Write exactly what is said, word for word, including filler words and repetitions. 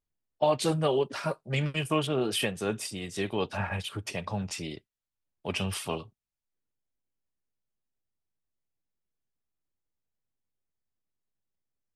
哦，真的，我他明明说是选择题，结果他还出填空题，我真服了。